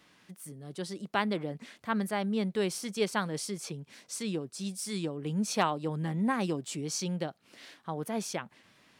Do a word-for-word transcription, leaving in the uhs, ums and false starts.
子呢，就是一般的人，他们在面对世界上的事情是有机智、有灵巧、有能耐、有决心的。好，我在想，